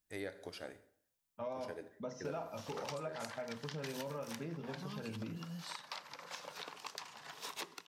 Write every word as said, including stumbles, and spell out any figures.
هي الكشري. الكشري اه، ده بس كده. لا، ك- هقول لك على حاجه، كشري بره البيت غير كشري البيت.